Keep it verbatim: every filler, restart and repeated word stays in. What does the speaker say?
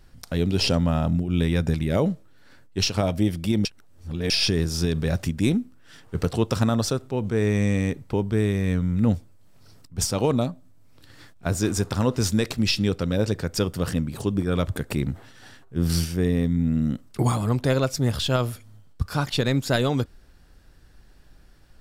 היום זה שם מול יד אליהו, יש לך אביב ג' שזה בעתידים, ופתחו תחנה נוספת פה ב... פה ב... נו, בשרונה, אז זה, זה תחנות הזנק משניות, על מנת לקצר טווחים, בייחוד בגלל הפקקים. ו... וואו, אני לא מתאר לעצמי עכשיו פקק של אמצע היום,